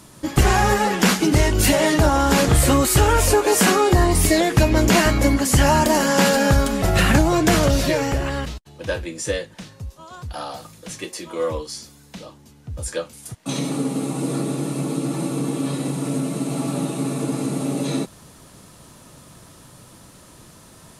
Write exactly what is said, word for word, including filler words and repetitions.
내 넌 소설 속에서 나 있을 것만 같던 그 사람 바로 너야. With that being said, uh, let's get two girls. So, let's go.